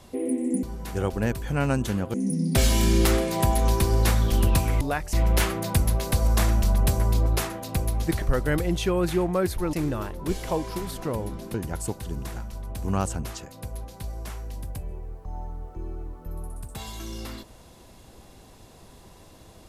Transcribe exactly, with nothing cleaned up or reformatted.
여러분의 편안한 저녁을 relax. The program ensures your most relaxing night with cultural stroll. 약속드립니다. 문화 산책.